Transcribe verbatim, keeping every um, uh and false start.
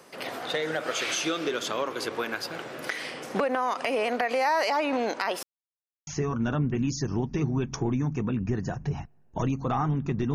¿Ya hay una proyección de los ahorros que se pueden hacer? Bueno, eh, en realidad hay, hay... से और नरम दिली से रोते हुए ठोड़ियों के बल गिर जाते हैं और ये कुरान उनके दिलों